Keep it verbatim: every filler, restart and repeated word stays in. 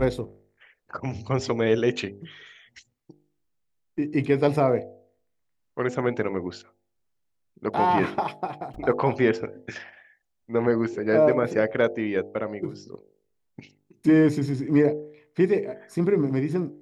Eso. Con consomé de leche. ¿Y, y qué tal sabe? Honestamente no me gusta. Lo confieso. Ah, Lo confieso. No me gusta. Ya es ah, demasiada creatividad para mi gusto. sí, sí, sí, sí. Mira, fíjate, siempre me, me dicen